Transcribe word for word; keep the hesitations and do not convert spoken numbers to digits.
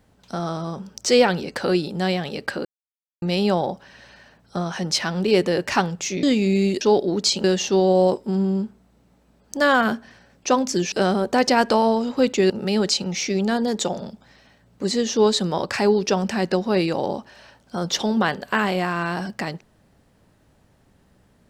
呃，这样也可以，那样也可以，没有呃很强烈的抗拒。至于说无情的说，嗯，那庄子呃大家都会觉得没有情绪，那那种不是说什么开悟状态都会有呃充满爱啊感。